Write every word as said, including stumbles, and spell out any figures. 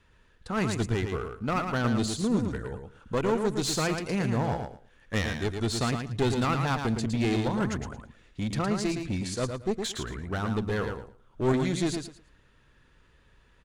Ties the paper, not round the smooth barrel, but over the sight and all. And if the sight does not happen to be a large one, he ties a piece of thick string round the barrel, or uses